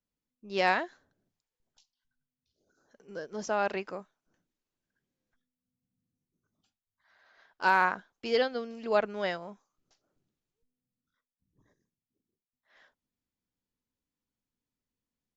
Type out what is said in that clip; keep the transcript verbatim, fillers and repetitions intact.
¿Ya? No, no estaba rico. Ah, pidieron de un lugar nuevo.